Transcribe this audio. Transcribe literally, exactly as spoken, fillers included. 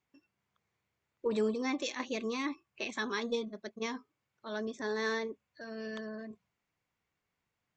ujung-ujungnya nanti akhirnya kayak sama aja dapatnya. Kalau misalnya eh,